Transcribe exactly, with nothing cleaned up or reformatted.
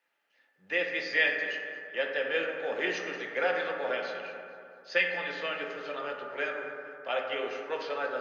deficientes e até mesmo com riscos de graves ocorrências, sem condições de funcionamento pleno para que os profissionais da